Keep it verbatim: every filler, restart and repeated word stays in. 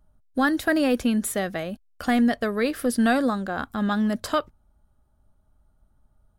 One twenty eighteen survey claimed that the reef was no longer among the top